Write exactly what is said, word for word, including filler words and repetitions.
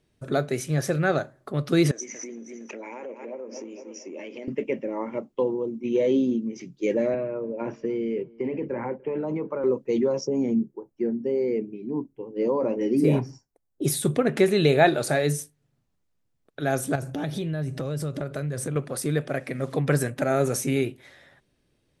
plata y sin hacer nada, como tú dices. Sí, sí, claro, claro, sí, sí, sí. Hay gente que trabaja todo el día y ni siquiera hace, tiene que trabajar todo el año para lo que ellos hacen en cuestión de minutos, de horas, de Sí. días. Y se supone que es ilegal, o sea, es las, las páginas y todo eso tratan de hacer lo posible para que no compres entradas así